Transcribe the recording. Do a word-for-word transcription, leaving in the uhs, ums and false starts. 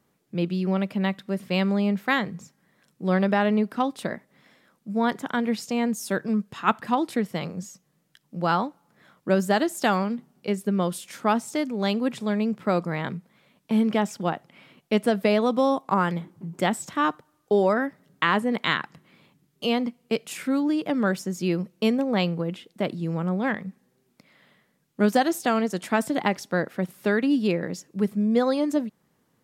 Maybe you want to connect with family and friends, learn about a new culture, want to understand certain pop culture things. Well, Rosetta Stone is the most trusted language learning program. And guess what? It's available on desktop or as an app, and it truly immerses you in the language that you want to learn. Rosetta Stone is a trusted expert for thirty years with millions of